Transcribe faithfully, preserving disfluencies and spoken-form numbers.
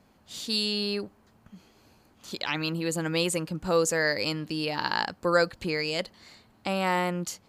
he, he I mean, he was an amazing composer in the uh, Baroque period, and